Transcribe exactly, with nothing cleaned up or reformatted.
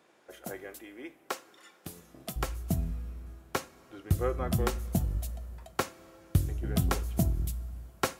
IGAN T V. This has been Bharat Nagpur. Thank you guys for watching.